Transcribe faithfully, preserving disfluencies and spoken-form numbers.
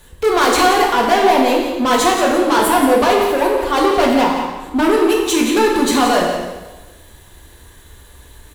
तू माझ्यावर आदळल्याने माझ्याकडून माझा मोबाईल फोन खाली पडला म्हणून मी चिडलो तुझ्यावर.